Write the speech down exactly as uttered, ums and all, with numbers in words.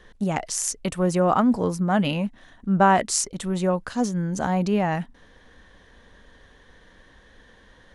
Yes, it was your uncle's money, but it was your cousin's idea.